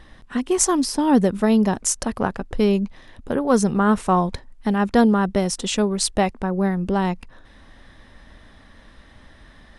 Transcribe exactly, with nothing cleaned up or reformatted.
I guess I'm sorry that Vrain got stuck like a pig, but it wasn't my fault, and I've done my best to show respect by wearing black.